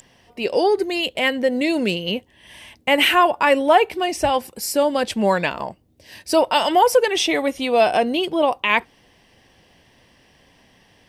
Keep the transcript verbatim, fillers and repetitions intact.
the old me and the new me, and how I like myself so much more now. So I'm also going to share with you a, a neat little act